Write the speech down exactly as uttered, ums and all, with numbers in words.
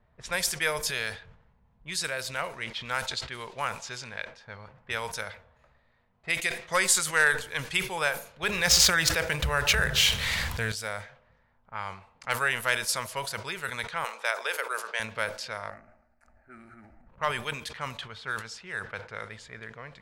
It's nice to be able to use it as an outreach and not just do it once, isn't it? To be able to take it places where, and people that wouldn't necessarily step into our church. There's a, um, I've already invited some folks I believe are going to come that live at Riverbend, but um, who, who probably wouldn't come to a service here, but uh, they say they're going to